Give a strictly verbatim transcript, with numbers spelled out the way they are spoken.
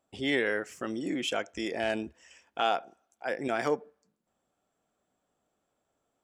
hear from you, Shakti, and uh, I, you know, I hope